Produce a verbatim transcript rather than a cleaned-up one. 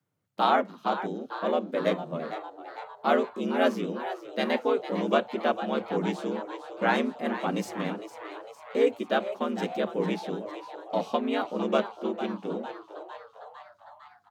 তাৰ ভাষাটো অলপ বেলেগ হয় আৰু ইংৰাজীও তেনেকৈ অনুবাদ কিতাপ মই পঢ়িছোঁ ক্ৰাইম এণ্ড পানিছমেণ্ট এই কিতাপখন যেতিয়া পঢ়িছোঁ অসমীয়া অনুবাদটো কিন্তু